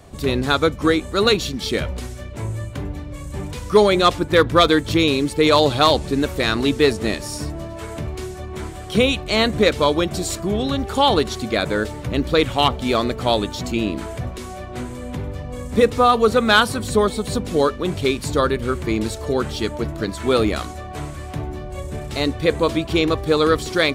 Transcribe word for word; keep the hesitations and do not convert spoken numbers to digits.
didn't have a great relationship. Growing up with their brother James, they all helped in the family business. Kate and Pippa went to school and college together and played hockey on the college team. Pippa was a massive source of support when Kate started her famous courtship with Prince William. And Pippa became a pillar of strength